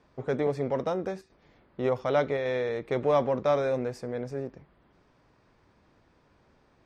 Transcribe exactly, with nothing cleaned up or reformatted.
objetivos importantes y ojalá que, que pueda aportar de donde se me necesite.